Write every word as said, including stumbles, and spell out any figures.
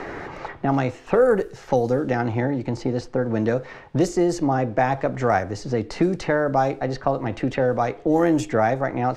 Now my third folder down here, you can see this third window, this is my backup drive. This is a two terabyte, I just call it my two terabyte orange drive. Right now